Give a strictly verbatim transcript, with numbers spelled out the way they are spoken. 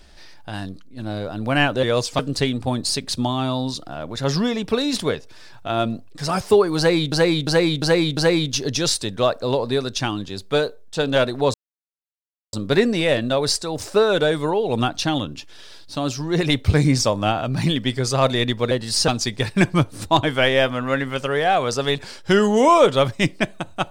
And, you know, and went out there seventeen point six miles, uh, which I was really pleased with, because um, I thought it was age, age, age, age, age adjusted like a lot of the other challenges, but turned out it wasn't. But in the end, I was still third overall on that challenge. So I was really pleased on that, and mainly because hardly anybody had fancy getting up at five a.m. and running for three hours. I mean, who would? I mean...